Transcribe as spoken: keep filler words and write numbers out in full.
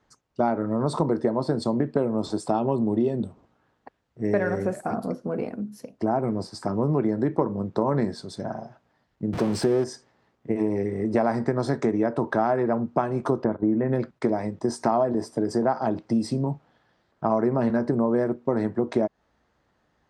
Claro, no nos convertíamos en zombie, pero nos estábamos muriendo. Pero nos Eh, a- estábamos muriendo, sí. claro, nos estábamos muriendo y por montones, o sea, entonces eh, ya la gente no se quería tocar, era un pánico terrible en el que la gente estaba, el estrés era altísimo. Ahora imagínate uno ver, por ejemplo, que